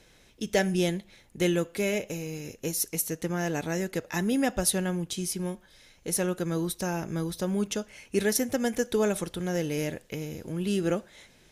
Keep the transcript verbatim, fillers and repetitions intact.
y también de lo que eh, es este tema de la radio, que a mí me apasiona muchísimo, es algo que me gusta, me gusta mucho, y recientemente tuve la fortuna de leer eh, un libro